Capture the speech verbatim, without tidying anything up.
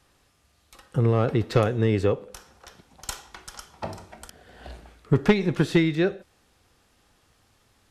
and lightly tighten these up. Repeat the procedure